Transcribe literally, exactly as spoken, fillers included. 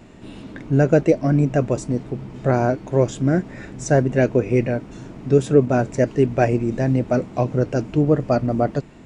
लगतै अनिता बस्नेतको क्रसमा सावित्राको हेडर दोस्रो बार च्याप्दै बाहिरिँदा नेपाल अग्रता दुबर पार्नबाट